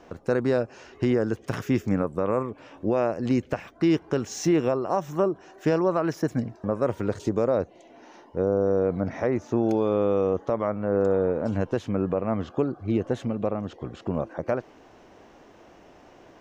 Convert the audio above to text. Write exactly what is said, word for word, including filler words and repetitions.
التربية هي للتخفيف من الضرر ولتحقيق الصيغة الأفضل في الوضع الاستثنائي. نظر في الاختبارات من حيث طبعا أنها تشمل البرنامج كل، هي تشمل البرنامج كل، شكون واضحة.